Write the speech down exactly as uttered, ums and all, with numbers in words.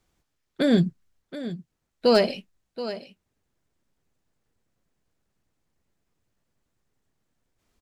嗯嗯，对对。